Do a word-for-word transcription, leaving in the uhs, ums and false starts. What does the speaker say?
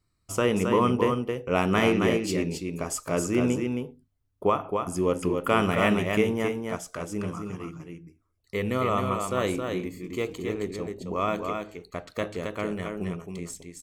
Masai ni bonde la Nile ya chini kaskazini kwa ziwa Turkana yani Kenya kaskazini magharibi. Eneo la Wamasai lilifikia kilele cha ukubwa wake katikati ya karne ya kumi na tisa.